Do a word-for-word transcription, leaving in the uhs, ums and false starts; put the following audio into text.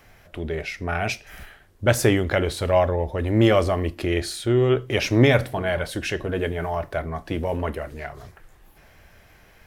tud és mást. Beszéljünk először arról, hogy mi az, ami készül, és miért van erre szükség, hogy legyen ilyen alternatíva a magyar nyelven.